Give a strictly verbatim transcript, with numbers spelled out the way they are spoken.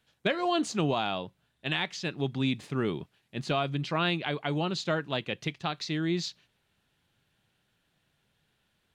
But every once in a while, an accent will bleed through. And so I've been trying, I, I want to start like a TikTok series